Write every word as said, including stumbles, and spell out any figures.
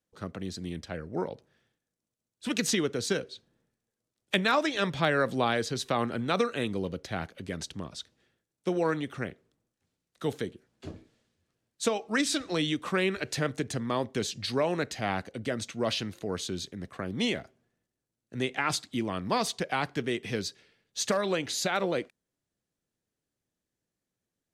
companies in the entire world. So we can see what this is. And now the Empire of Lies has found another angle of attack against Musk. The war in Ukraine. Go figure. So recently, Ukraine attempted to mount this drone attack against Russian forces in the Crimea. And they asked Elon Musk to activate his Starlink satellite